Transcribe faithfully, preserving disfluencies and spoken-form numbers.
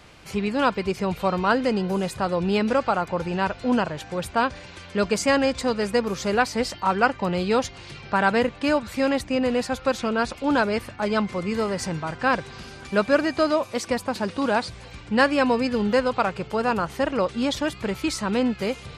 recibido una petición formal de ningún Estado miembro para coordinar una respuesta. Lo que se han hecho desde Bruselas es hablar con ellos para ver qué opciones tienen esas personas una vez hayan podido desembarcar. Lo peor de todo es que a estas alturas nadie ha movido un dedo para que puedan hacerlo, y eso es precisamente